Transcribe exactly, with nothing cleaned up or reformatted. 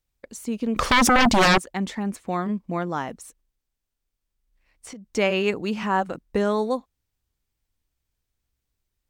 so you can close more deals and transform more lives. Today we have Bill